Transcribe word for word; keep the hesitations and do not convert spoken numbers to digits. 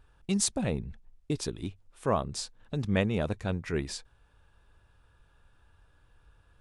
in Spain, Italy, France, and many other countries.